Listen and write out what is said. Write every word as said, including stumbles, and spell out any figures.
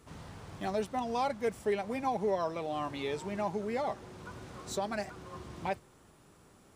You know, there's been a lot of good freelance. We know who our little army is. We know who we are. So I'm going to, my